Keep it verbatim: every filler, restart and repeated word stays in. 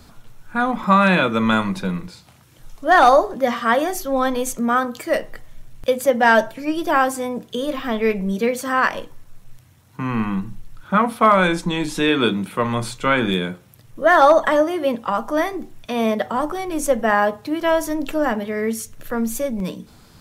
How high are the mountains? Well, the highest one is Mount Cook. It's about three thousand eight hundred meters high. Hmm. How far is New Zealand from Australia? Well, I live in Auckland, and Auckland is about two thousand kilometers from Sydney.